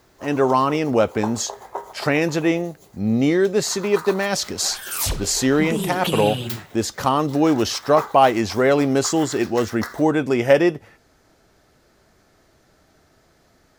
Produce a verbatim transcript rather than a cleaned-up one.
and Iranian weapons transiting near the city of Damascus, the Syrian capital. This convoy was struck by Israeli missiles. It was reportedly headed